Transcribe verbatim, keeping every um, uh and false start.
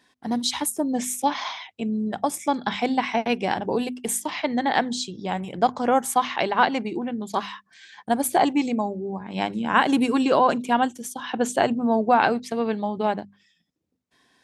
انا مش حاسه ان الصح ان اصلا احل حاجه. انا بقول لك الصح ان انا امشي، يعني ده قرار صح، العقل بيقول انه صح. انا بس قلبي اللي موجوع، يعني عقلي بيقول لي اه انت عملتي الصح، بس قلبي موجوع قوي بسبب الموضوع ده.